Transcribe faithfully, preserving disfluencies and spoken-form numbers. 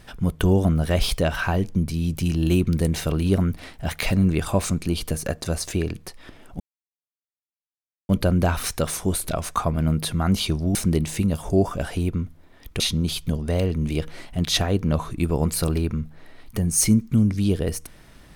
Motorenrechte erhalten, die die Lebenden verlieren, erkennen wir hoffentlich, dass etwas fehlt. Und dann darf der Frust aufkommen und manche Wufen den Finger hoch erheben. Doch nicht nur wählen wir, entscheiden noch über unser Leben, denn sind nun wir es,